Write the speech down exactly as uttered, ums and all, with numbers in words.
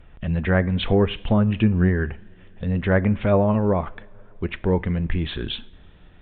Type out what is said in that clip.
And the dragon's horse plunged and reared, and the dragon fell on a rock, which broke him in pieces.